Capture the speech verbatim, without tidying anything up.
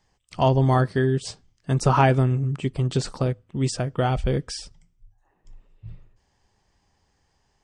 all the markers. And to hide them, you can just click Reset Graphics.